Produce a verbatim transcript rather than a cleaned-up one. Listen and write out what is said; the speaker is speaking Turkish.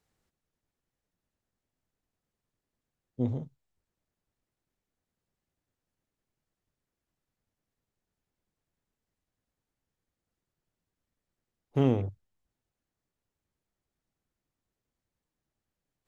Hı hı. Hı.